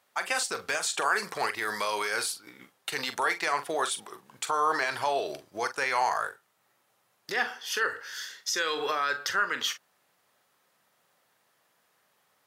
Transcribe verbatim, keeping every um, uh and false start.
I guess the best starting point here, Mo, is can you break down for us term and whole, what they are? Yeah, sure. So uh, term and